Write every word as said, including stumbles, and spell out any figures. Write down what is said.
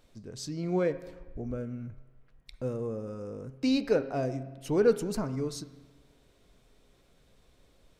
的，是因为我们呃第一个呃所谓的主场优势。